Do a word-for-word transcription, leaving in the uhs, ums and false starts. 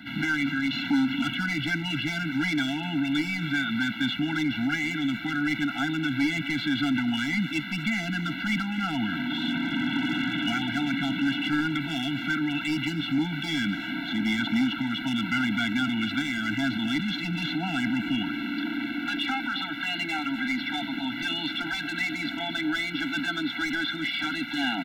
Very, very smooth. Attorney General Janet Reno relieved uh, that this morning's raid on the Puerto Rican island of Vieques is underway. It began in the pre-dawn hours. While helicopters churned above, federal agents moved in. C B S News correspondent Barry Bagnado is there and has the latest in this live report. The choppers are fanning out over these tropical hills to rid the Navy's bombing range of the demonstrators who shut it down.